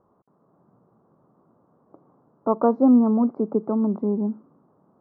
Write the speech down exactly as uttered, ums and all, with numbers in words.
покажи мне мультики том и джерри